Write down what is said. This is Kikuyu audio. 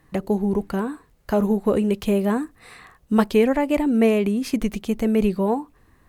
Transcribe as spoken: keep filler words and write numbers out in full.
kũhurũka karũhuho-inĩ kega makĩroragĩra meri cititikĩte mĩrigo